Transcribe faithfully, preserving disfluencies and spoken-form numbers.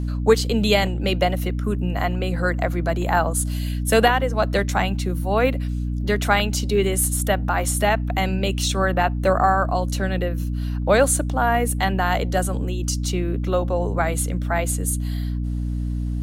which in the end may benefit Putin and may hurt everybody else. So that is what they're trying to avoid. They're trying to do this step by step and make sure that there are alternative oil supplies and that it doesn't lead to global rise in prices.